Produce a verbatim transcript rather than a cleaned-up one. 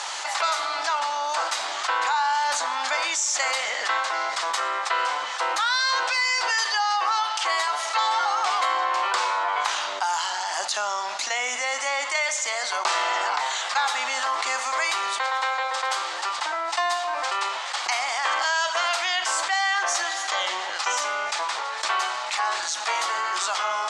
Don't play the day that says oh well. My baby don't care for rings and other expensive things, 'cause baby's a home.